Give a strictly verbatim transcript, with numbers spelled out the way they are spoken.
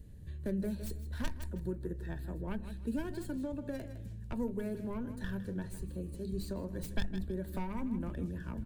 Then this pet would be the perfect one. They are just a little bit of a weird one to have domesticated. You sort of expect them to be at a farm, not in your house.